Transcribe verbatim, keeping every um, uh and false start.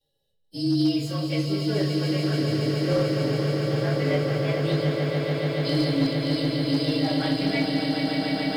Y eso es justo después de que una pelea con el niño. Y, y, y la máquina